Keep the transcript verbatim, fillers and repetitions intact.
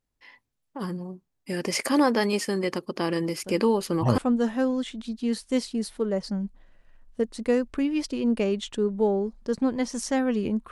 あの、え私カナダに住んでたことあるんですけど、そのカ From the hole should you use this useful lesson, that to go previously engaged to a ball does not necessarily increase